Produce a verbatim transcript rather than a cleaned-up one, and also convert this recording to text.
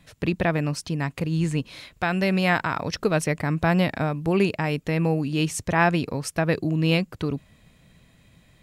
v pripravenosti na krízy. Pandémia a očkovacia kampaň boli aj témou jej správy o stave únie, ktorú